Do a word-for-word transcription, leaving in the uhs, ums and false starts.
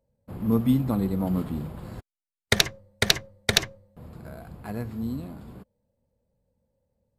mobile dans l'élément mobile. Euh, à l'avenir,